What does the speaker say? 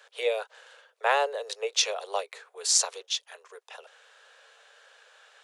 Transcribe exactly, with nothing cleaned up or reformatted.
Here, man and nature alike were savage and repellent.